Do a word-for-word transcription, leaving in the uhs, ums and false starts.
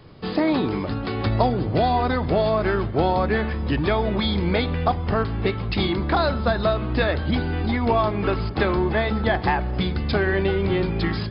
Same. Oh, water, water, water, you know we make a perfect team. 'Cause I love to heat you on the stove and you're happy turning into